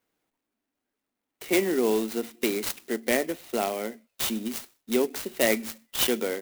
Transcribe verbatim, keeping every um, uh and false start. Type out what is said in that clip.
Thin rolls of paste prepare the flour, cheese, yolks of eggs, sugar,